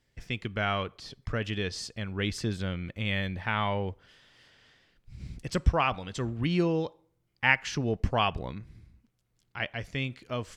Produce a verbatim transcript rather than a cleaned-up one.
I think about prejudice and racism and how it's a problem. It's a real, actual problem. I, I think of